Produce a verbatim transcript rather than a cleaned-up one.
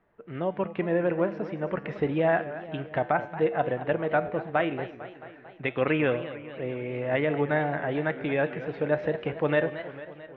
No porque me dé vergüenza, sino porque sería incapaz de aprenderme tantos bailes de corrido. Eh, hay alguna, hay una actividad que se suele hacer que es poner